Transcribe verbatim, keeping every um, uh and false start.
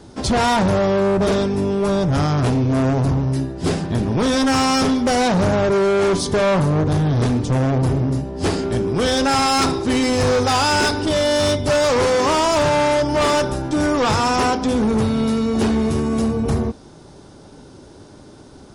tired and when I'm worn, and when I'm battered, scarred and torn, and when I feel I can't go on, what do I do?